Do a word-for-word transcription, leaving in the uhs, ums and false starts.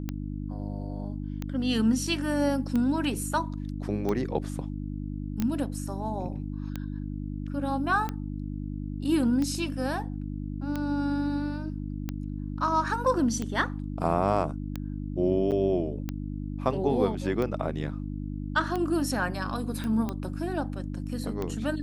어, 그럼 이 음식은 국물이 있어? 국물이 없어. 국물이 없어. 음. 그러면 이 음식은 음, 아, 한국 음식이야? 아, 오, 한국 오, 음식은 아니야. 아, 한국 음식 아니야. 아, 이거 잘 물어봤다. 큰일 날 뻔했다. 계속 한국 음식. 주변에